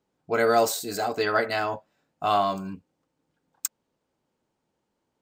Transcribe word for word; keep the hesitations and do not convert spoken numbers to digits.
whatever else is out there right now. Um,